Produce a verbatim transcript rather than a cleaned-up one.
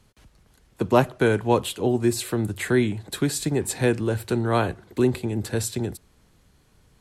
The blackbird watched all this from the tree, twisting its head left and right, blinking and testing its